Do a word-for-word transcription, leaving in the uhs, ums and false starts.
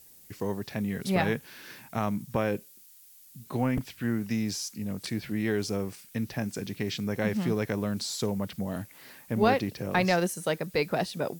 for over ten years, yeah. right? Um, but going through these, you know, two, three years of intense education, like mm-hmm. I feel like I learned so much more and what, more details. I know this is like a big question, but